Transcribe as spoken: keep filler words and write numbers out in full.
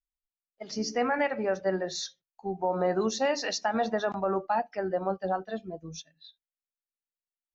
El sistema nerviós de les cubomeduses està més desenvolupat que el de moltes altres meduses.